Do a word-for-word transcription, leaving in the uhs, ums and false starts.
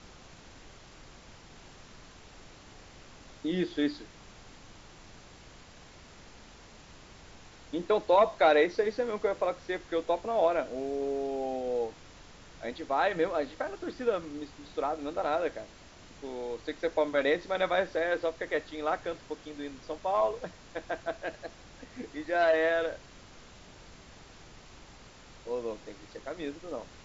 Isso, isso. Então, top, cara. É isso aí mesmo que eu ia falar com você, porque eu topo na hora. O... A gente vai mesmo, a gente vai na torcida misturado, não dá nada, cara. Tipo, sei que você é palmeirense, mas não vai ser, só fica quietinho lá, canta um pouquinho do hino de São Paulo. E já era. Ô, não, tem que vestir a camisa, não.